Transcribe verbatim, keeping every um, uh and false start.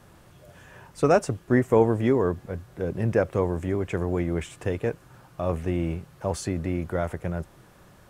So that's a brief overview, or a, an in-depth overview, whichever way you wish to take it, of the L C D graphic